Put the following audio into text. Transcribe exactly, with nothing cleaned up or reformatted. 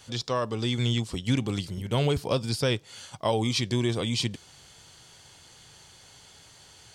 Just start believing in you for you to believe in you. Don't wait for others to say, oh, you should do this or you should.